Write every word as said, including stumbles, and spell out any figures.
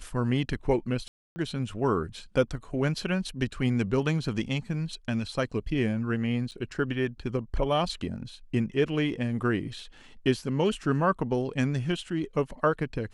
for me to quote Mister Ferguson's words, that the coincidence between the buildings of the Incans and the Cyclopean remains attributed to the Pelasgians in Italy and Greece is the most remarkable in the history of architecture.